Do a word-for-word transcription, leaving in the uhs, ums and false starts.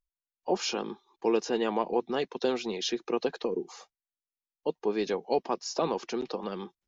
Owszem, polecenia ma od najpotężniejszych protektorów — odpowiedział opat stanowczym tonem.